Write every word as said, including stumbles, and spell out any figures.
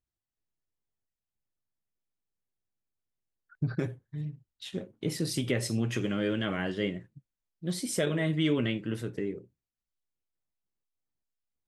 Yo, eso sí que hace mucho que no veo una ballena. No sé si alguna vez vi una, incluso te digo.